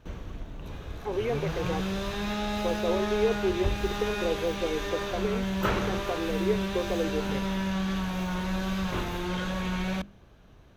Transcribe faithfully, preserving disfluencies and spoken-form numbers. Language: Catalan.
Havíem de casar. Qualsevol dia podíem sorprendre els dos del testament i que en parlaríem tota la il·lusió.